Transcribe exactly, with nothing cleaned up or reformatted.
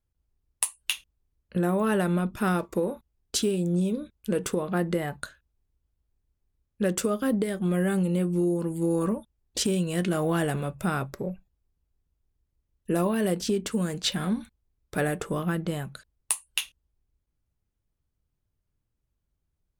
Lawala ma papo tye inyim latwok adek. Latwok adek ma rangine buruburu tye inget lawala ma papo. Lawala tye tung acam pa latwok adek.